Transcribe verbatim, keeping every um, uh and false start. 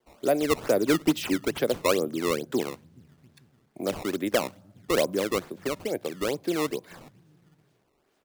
l'anniversario del P C che c'era stato nel duemilaventuno. Un'assurdità. Però abbiamo questo finanziamento, l'abbiamo ottenuto,